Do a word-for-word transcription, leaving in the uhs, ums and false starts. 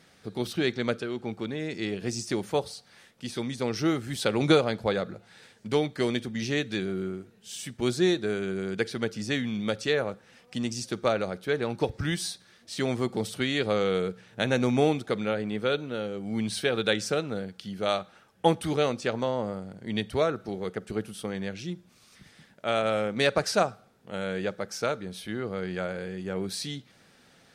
construire avec les matériaux qu'on connaît et résister aux forces qui sont mises en jeu vu sa longueur incroyable. Donc on est obligé de supposer, de, d'axiomatiser une matière qui n'existe pas à l'heure actuelle, et encore plus si on veut construire euh, un nanomonde comme le Lyne-Even euh, ou une sphère de Dyson euh, qui va entourer entièrement euh, une étoile pour euh, capturer toute son énergie. Euh, mais il n'y a pas que ça. Il euh, n'y a pas que ça, bien sûr. Il y a, y a aussi